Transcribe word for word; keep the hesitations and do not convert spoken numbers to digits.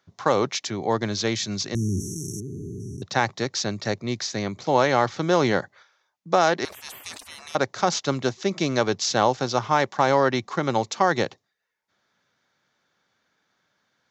approach to organizations in the tactics and techniques they employ are familiar, but it is not accustomed to thinking of itself as a high-priority criminal target.